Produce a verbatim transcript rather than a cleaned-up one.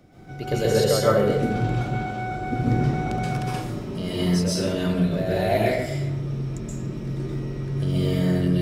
Because I started it. And so now I'm going to go back.